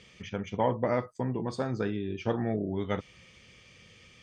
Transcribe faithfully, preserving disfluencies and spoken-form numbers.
مش ه مش هتقعد بقى في فندق مثلًا زي شرم وغردقة.